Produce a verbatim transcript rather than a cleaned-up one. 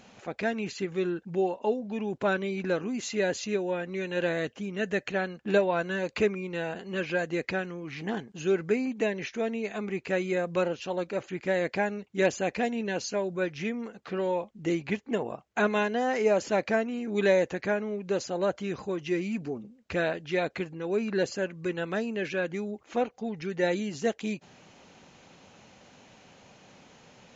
فەکانی سیڤیل بۆ ئەو گروپانەی لە ڕووی سیاسیەوە نوێنەرایەتی نەدەکران لەوانە کەمینە نەژادیەکان و ژنان. زۆربەی دانیشتوانی ئەمریکاییە بەڕەچەڵک ئەفریقایەکان یاساکانی ناسراو بە جیم کرۆ دەیگرتنەوە. ئەمانە یاساکانی ویلایەتەکان و دەسەڵاتی خۆجێیی بوون کە جیاکردنەوەی لەسەر بنەمای نەژادی و فەرق و جودایی زەقی